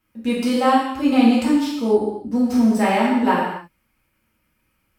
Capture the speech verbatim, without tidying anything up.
बिब्दिला फैनायनि थांखिखौ बुंफुंजाया होनब्ला?